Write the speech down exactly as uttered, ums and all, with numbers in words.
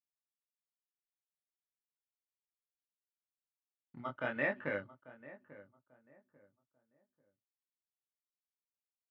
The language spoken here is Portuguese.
Uma caneca?